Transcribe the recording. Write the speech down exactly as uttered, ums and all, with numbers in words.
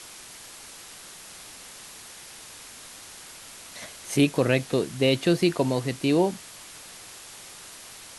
Sí, correcto. De hecho, sí, como objetivo